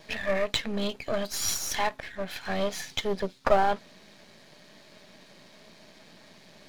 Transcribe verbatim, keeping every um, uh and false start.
her to make a sacrifice to the god.